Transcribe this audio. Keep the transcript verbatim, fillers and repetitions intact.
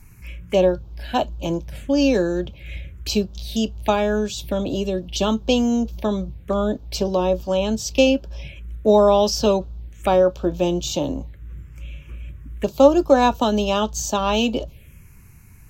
that are cut and cleared to keep fires from either jumping from burnt to live landscape or also fire prevention. The photograph on the outside